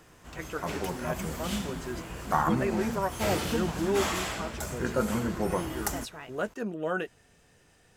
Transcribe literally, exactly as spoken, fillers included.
protect our kids from natural consequences. When they leave our home, there will be consequences. That's right. Let them learn it.